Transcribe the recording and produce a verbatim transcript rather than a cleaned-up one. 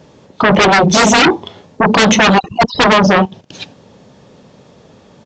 Quand tu auras dix ans ou quand tu auras quatre-vingts ans?